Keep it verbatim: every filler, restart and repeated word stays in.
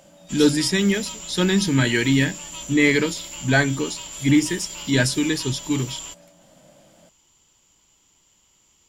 Los diseños son en su mayoría negros, blancos, grises y azules oscuros.